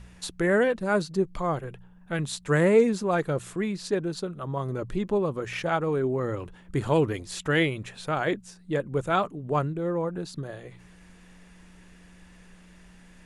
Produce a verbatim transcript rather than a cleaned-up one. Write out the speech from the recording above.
Spirit has departed, and strays like a free citizen among the people of a shadowy world, beholding strange sights, yet without wonder or dismay.